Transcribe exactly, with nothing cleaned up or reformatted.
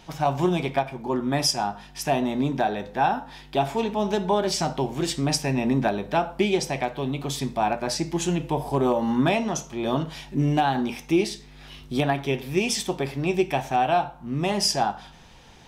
θα βρουν και κάποιο γκολ μέσα στα ενενήντα λεπτά, και αφού λοιπόν δεν μπόρεσες να το βρεις μέσα στα ενενήντα λεπτά, πήγε στα εκατόν είκοσι στην παράταση, που ήσουν υποχρεωμένος πλέον να ανοιχτείς για να κερδίσεις το παιχνίδι καθαρά μέσα